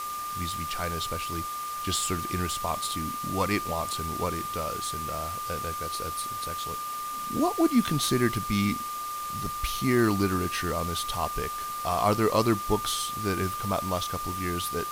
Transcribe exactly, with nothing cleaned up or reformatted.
vis-a-vis China especially, just sort of in response to what it wants and what it does, and uh, I think that's, that's, that's excellent. What would you consider to be the peer literature on this topic? Uh, are there other books that have come out in the last couple of years that